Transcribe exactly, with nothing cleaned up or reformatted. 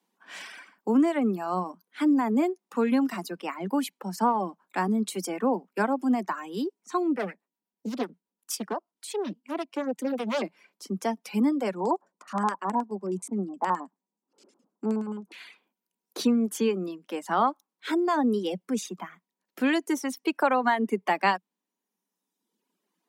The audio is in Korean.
오늘은요, 한나는 볼륨 가족이 알고 싶어서 라는 주제로 여러분의 나이, 성별, 이름, 직업, 취미, 혈액형 등등을 진짜 되는 대로 다 알아보고 있습니다. 음, 김지은님께서 한나 언니 예쁘시다. 블루투스 스피커로만 듣다가